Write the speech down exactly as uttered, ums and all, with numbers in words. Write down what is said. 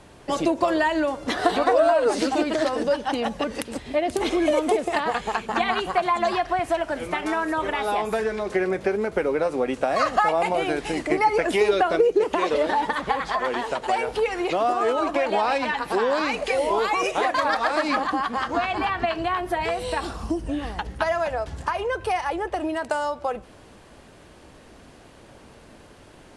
Como tú con Lalo. Yo con Lalo, yo soy todo el tiempo. Eres un pulmón que está. Ya viste, Lalo, ya puedes solo contestar no, no, gracias. La onda, yo no quería meterme, pero gracias, güerita, ¿eh? Ay, vamos, ay, te, te, te, te quiero, también te quiero, ¿eh? Güerita, Thank you, no, uy, qué guay. Uy, qué guay. Ay, qué guay. Huele a venganza esta. Pero bueno, ahí no, que, ahí no termina todo porque